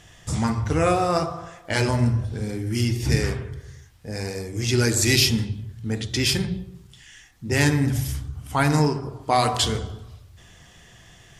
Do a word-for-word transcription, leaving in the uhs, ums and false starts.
Mantra along uh, with uh, uh, visualization meditation. Then f- final part, uh,